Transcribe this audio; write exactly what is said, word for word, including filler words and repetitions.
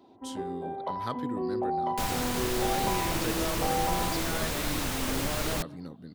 to, I'm happy to remember now, I've, you know, been